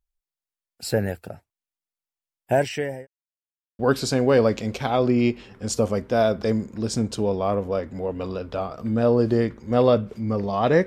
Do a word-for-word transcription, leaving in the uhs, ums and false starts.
Seneca. Her şey works the same way. Like in Cali and stuff like that, they listen to a lot of like more melodic, melodic, melod, melodic